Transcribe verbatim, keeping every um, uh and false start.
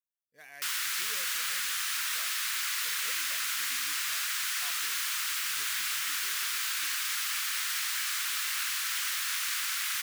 Yeah, I agree with Oklahoma to tough, but everybody should be moving up off of just beating people that's just a beat.